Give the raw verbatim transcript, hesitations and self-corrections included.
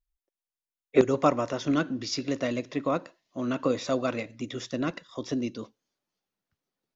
Europar Batasunak bizikleta elektrikoak honako ezaugarriak dituztenak jotzen ditu.